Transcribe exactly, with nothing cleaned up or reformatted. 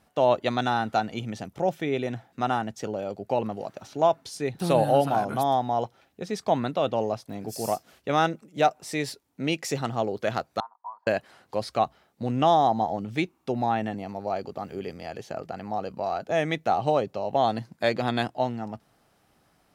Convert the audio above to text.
katsoo ja mä näen tämän ihmisen profiilin. Mä näen, että sillä on joku kolmevuotias lapsi. Toi se on omalla naamalla. Ja siis kommentoi tollaista niinku kura. Ja, mä en, ja siis miksi hän haluaa tehdä tämän on se, koska mun naama on vittumainen ja mä vaikutan ylimieliseltä. Niin mä olin vaan, että ei mitään hoitoa vaan, niin eiköhän ne ongelmat